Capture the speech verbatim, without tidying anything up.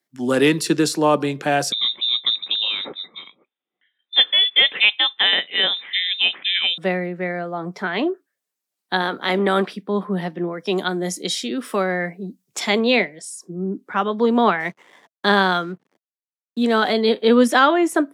led into this law being passed? Very, very long time. Um, I've known people who have been working on this issue for ten years, probably more. Um, you know, and it, it was always something